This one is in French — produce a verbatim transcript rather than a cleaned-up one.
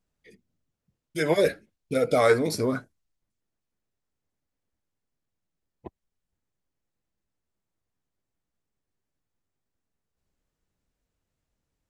C'est vrai. T'as t'as raison, c'est vrai.